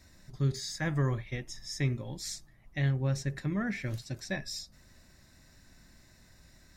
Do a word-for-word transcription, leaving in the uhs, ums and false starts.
Includes several hit singles and was a commercial success.